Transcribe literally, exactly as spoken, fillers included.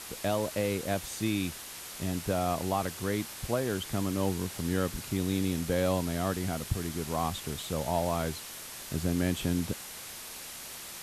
L A F C. And uh, a lot of great players coming over from Europe, and Chiellini and Bale, and they already had a pretty good roster. So all eyes, as I mentioned,